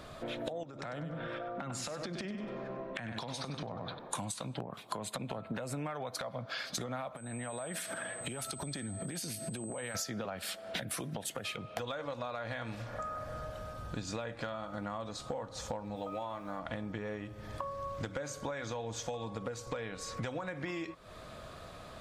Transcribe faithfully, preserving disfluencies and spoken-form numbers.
all the time, uncertainty and constant work, constant work, constant work. Doesn't matter what's happen, it's going to happen in your life. You have to continue. This is the way I see the life, and football special. The level that I am is like uh, in other sports, Formula One, uh, N B A. The best players always follow the best players. They want to be